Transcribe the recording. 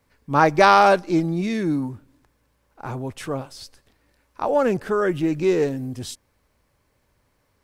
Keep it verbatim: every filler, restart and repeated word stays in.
My God, in you I will trust. I want to encourage you again to